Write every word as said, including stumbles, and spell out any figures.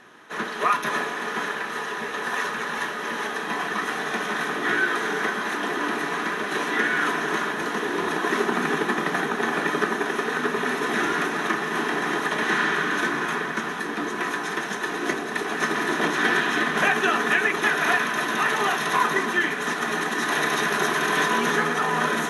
Heads up! Enemy camp ahead! I don't have talking to you!